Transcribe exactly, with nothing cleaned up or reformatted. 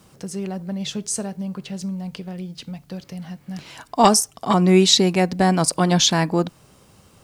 az életben, és hogy szeretnénk, hogyha ez mindenkivel így megtörténhetne. Az a nőiségedben, az anyaságod